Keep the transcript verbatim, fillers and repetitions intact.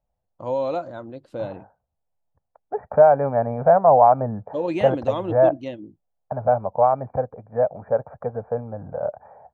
هو لا يا عم، ليه كفايه عليه. مش كفايه عليهم يعني، فاهم؟ هو عامل هو ثلاث جامد، هو عامل الدور اجزاء جامد. انا فاهمك، هو عامل ثلاث اجزاء ومشارك في كذا فيلم.